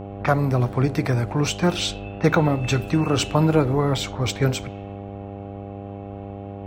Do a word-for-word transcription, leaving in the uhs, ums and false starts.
El camp de la política de clústers té com a objectiu respondre a dues qüestions.